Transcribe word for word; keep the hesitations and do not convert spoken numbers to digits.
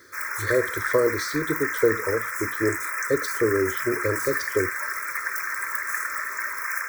We have to find a suitable trade-off between exploration and exploit.